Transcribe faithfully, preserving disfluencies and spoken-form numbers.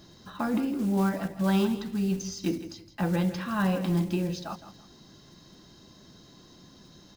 Hardy wore a plain tweed suit, a red tie and a deerstalker.